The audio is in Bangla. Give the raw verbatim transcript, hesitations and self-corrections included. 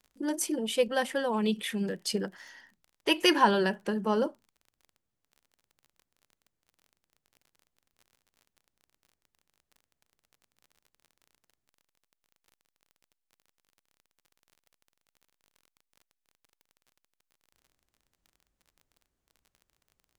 গুলো ছিল সেগুলো আসলে অনেক সুন্দর ছিল, দেখতে ভালো লাগতো, বলো।